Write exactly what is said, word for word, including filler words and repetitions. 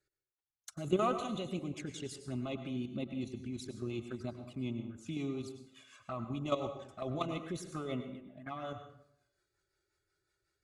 Uh, there are times, I think, when church discipline might be might be used abusively. For example, communion refused. Um, we know uh, one way Christopher and, and our